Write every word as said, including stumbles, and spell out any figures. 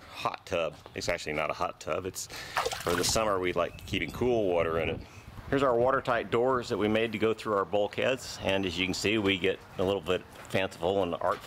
hot tub. It's actually not a hot tub. It's for the summer we like keeping cool water in it. Here's our watertight doors that we made to go through our bulkheads, and as you can see we get a little bit fanciful and artful